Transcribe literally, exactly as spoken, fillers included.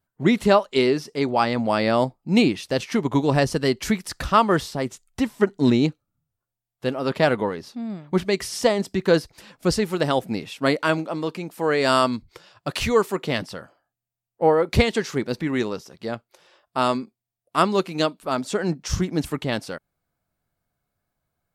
Retail is a Y M Y L niche. That's true, but Google has said that it treats commerce sites differently than other categories, hmm. which makes sense because, for say, for the health niche, right? I'm I'm looking for a um a cure for cancer or a cancer treatment. Let's be realistic, yeah. Um, I'm looking up um, certain treatments for cancer.